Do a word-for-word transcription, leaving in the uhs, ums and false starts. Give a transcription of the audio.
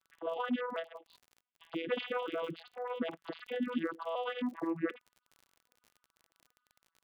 Find your records. Give it your loads. Make the schedule your call and improve it.